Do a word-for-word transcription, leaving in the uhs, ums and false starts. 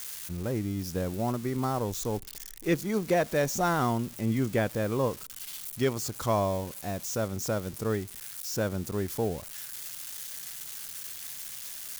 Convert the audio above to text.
and ladies that want to be models. So if you've got that sound and you've got that look, give us a call at seven seven three, seven three four.